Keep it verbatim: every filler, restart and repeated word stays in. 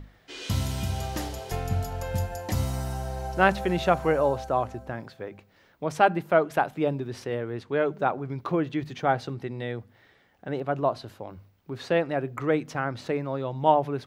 It's nice to finish off where it all started, thanks Vic. Well, sadly folks, that's the end of the series. We hope that we've encouraged you to try something new and that you've had lots of fun. We've certainly had a great time seeing all your marvellous